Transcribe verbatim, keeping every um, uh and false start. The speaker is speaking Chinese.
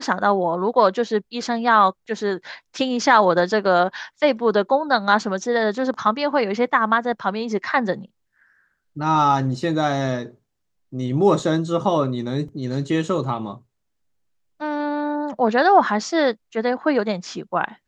想到我如果就是医生要就是听一下我的这个肺部的功能啊什么之类的，就是旁边会有一些大妈在旁边一直看着你。那你现在你陌生之后，你能你能接受他吗？嗯，我觉得我还是觉得会有点奇怪。